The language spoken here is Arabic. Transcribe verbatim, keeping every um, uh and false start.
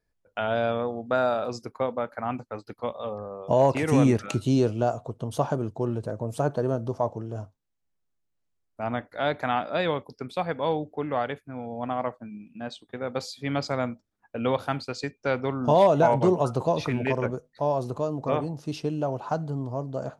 آه وبقى أصدقاء بقى، كان عندك أصدقاء آه اه كتير كتير ولا؟ كتير، لا كنت مصاحب الكل تق- كنت مصاحب تقريبا الدفعة كلها. أنا ك- آه كان ع- أيوه كنت مصاحب، أه وكله عارفني وأنا أعرف الناس وكده، بس في مثلا اللي هو خمسة ستة دول اه لا، صحابك دول بقى، اصدقائك المقربين، شلتك. اه اصدقائي اه المقربين في شلة، ولحد النهاردة